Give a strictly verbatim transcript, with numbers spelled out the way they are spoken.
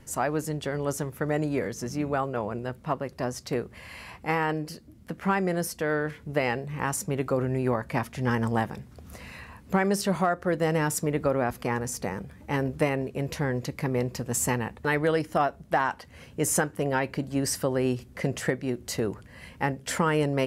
So I was in journalism for many years, as you well know, and the public does too. And the Prime Minister then asked me to go to New York after nine eleven. Prime Minister Harper then asked me to go to Afghanistan and then in turn to come into the Senate. And I really thought that is something I could usefully contribute to and try and make